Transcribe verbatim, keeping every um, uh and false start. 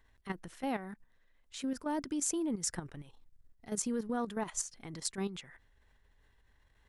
At the fair, she was glad to be seen in his company, as he was well dressed and a stranger.